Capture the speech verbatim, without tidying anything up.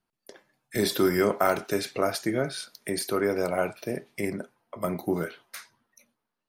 Estudió Artes Plásticas e Historia del Arte en Vancouver.